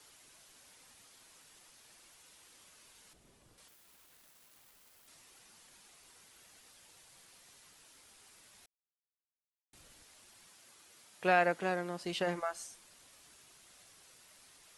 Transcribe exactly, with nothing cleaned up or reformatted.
Claro, claro, no, sí, ya es más.